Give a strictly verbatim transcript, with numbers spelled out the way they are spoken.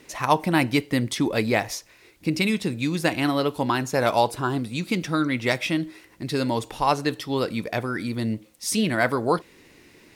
How can I get them to a yes? Continue to use that analytical mindset at all times. You can turn rejection into the most positive tool that you've ever even seen or ever worked.